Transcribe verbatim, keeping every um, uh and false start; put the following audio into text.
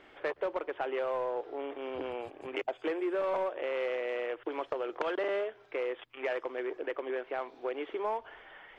Perfecto, porque salió un, un día espléndido, eh, fuimos todo el cole, que es un día de, conviv- de convivencia buenísimo,